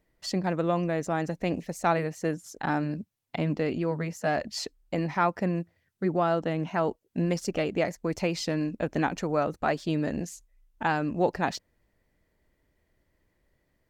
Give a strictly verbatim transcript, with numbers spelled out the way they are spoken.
kind of along those lines, I think for Sally, this is um, aimed at your research in how can rewilding help mitigate the exploitation of the natural world by humans. Um, what can actually